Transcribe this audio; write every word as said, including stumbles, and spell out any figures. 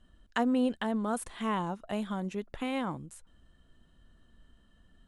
I mean, I must have a hundred pounds.